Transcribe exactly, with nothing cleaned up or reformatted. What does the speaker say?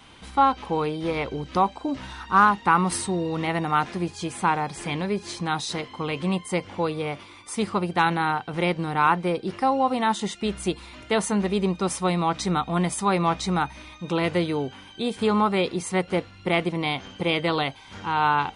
koji je u toku, a tamo su Nevena Matović i Sara Arsenović, naše koleginice koje svih ovih dana vredno rade i kao u ovoj našoj špici, hteo sam da vidim to svojim očima, one svojim očima gledaju i filmove i sve te predivne predele a,